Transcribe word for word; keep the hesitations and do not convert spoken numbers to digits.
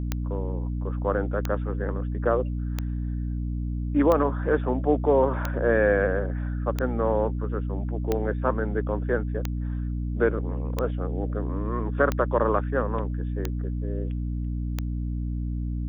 co, cos cuarenta casos diagnosticados. E, bueno, eso, un pouco eh, facendo, pues eso, un pouco un examen de conciencia, ver, eso, certa correlación, non? Que se, que se